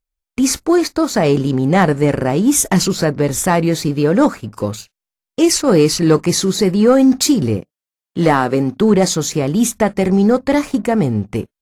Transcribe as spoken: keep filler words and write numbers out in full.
dispuestos a eliminar de raíz a sus adversarios ideológicos. Eso es lo que sucedió en Chile. La aventura socialista terminó trágicamente.